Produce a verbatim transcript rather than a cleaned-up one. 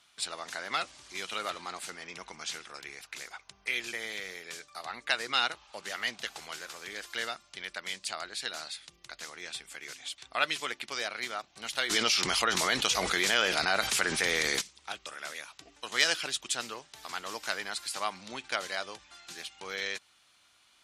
es la banca de mar, y otro de balonmano femenino, como es el Rodríguez Cleva. El de la banca de mar, obviamente, como el de Rodríguez Cleva, tiene también chavales en las categorías inferiores. Ahora mismo el equipo de arriba no está viviendo sus mejores momentos, aunque viene de ganar frente al Torrelavega. Os voy a dejar escuchando a Manolo Cadenas, que estaba muy cabreado después